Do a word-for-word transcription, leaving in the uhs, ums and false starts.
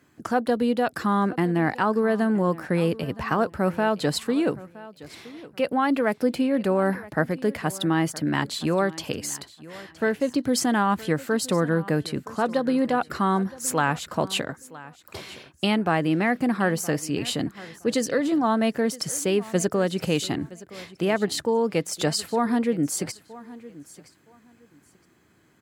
club w dot com, and their algorithm will create a palette profile just for you. Get wine directly to your door, perfectly customized to match your taste. For fifty percent off your first order, go to club w dot com slash culture. And by the American Heart Association, which is urging lawmakers to save physical education. The average school gets just four hundred sixty